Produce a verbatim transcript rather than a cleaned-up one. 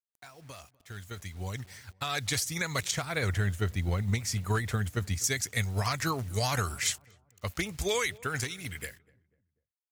Alba turns fifty-one. Uh, Justina Machado turns fifty-one. Macy Gray turns fifty-six. And Roger Waters of Pink Floyd turns eighty today.